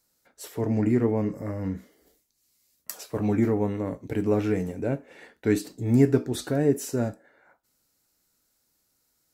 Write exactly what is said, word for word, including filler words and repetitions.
сформулирован, сформулировано предложение, да? То есть не допускается